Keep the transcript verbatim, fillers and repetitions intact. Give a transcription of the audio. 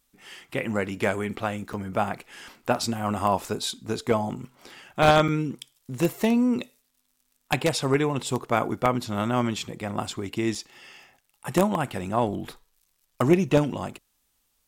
getting ready, going, playing, coming back. That's an hour and a half that's that's gone. Um, the thing I guess I really want to talk about with badminton, I know I mentioned it again last week, is I don't like getting old. I really don't like.